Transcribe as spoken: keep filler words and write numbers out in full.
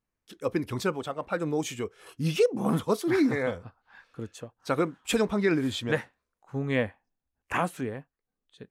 옆에 있는 경찰 보고 잠깐 팔 좀 놓으시죠. 이게 뭔 헛소리예요. 그렇죠. 자, 그럼 최종 판결을 내리시면 네. 궁예 다수의